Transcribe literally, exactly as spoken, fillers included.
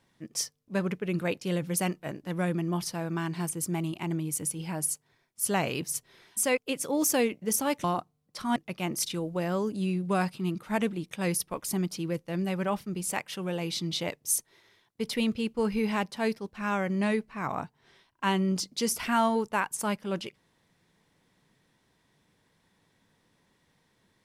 there would have been a great deal of resentment. The Roman motto, a man has as many enemies as he has slaves. So it's also the cycle are tied against your will. You work in incredibly close proximity with them. They would often be sexual relationships between people who had total power and no power, and just how that psychological